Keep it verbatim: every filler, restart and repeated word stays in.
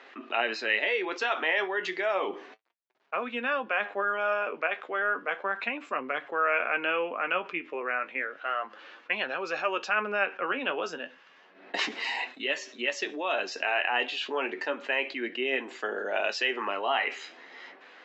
I would say, hey, what's up, man? Where'd you go? Oh, you know, back where, uh, back where, back where I came from, back where I, I know, I know people around here. Um, man, that was a hell of a time in that arena, wasn't it? yes, yes, it was. I, I just wanted to come thank you again for uh, saving my life.